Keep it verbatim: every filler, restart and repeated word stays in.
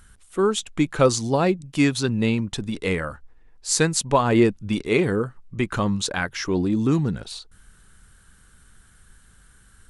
First, because light gives a name to the air, since by it the air becomes actually luminous.